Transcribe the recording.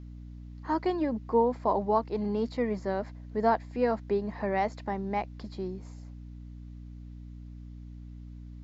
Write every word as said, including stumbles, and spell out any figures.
How can you go for a walk in a nature reserve without fear of being harassed by macaques?